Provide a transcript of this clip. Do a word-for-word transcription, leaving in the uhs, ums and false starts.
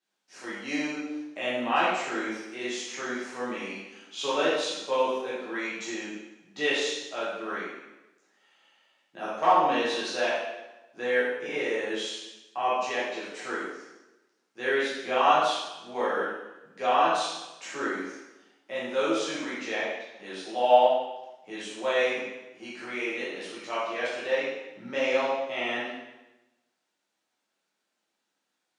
for you, and my truth is truth for me. So let's both agree to disagree. Now the problem is, is that there is objective truth. There is God's word, God's truth, and those who reject his law, his way, he created, as we talked yesterday, male and